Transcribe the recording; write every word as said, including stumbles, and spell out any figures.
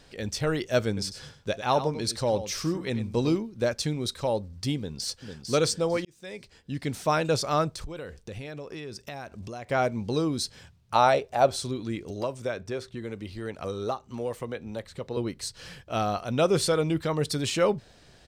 and Terry Evans. The, the album, album is called True in Blue. That tune was called Demons. Demons. Let us know what you think. You can find us on Twitter. The handle is at Black Eyed and Blues. I absolutely love that disc. You're going to be hearing a lot more from it in the next couple of weeks. Uh, another set of newcomers to the show.